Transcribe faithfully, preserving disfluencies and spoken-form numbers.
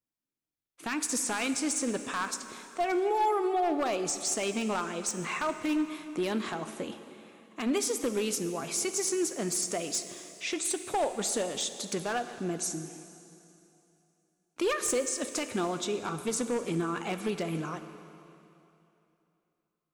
Thanks to scientists in the past, there are more and more ways of saving lives and helping the unhealthy. And this is the reason why citizens and states should support research to develop medicine. The assets of technology are visible in our everyday life.